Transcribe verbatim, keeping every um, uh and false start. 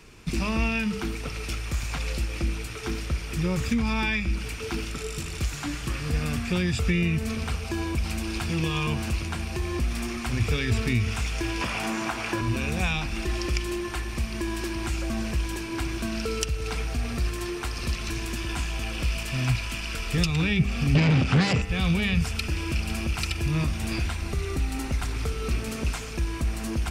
Time. You're going too high. You're gonna kill your speed. Too low. You're gonna kill your speed. Let it out. Okay. You're gonna leak. You gotta downwind. Well,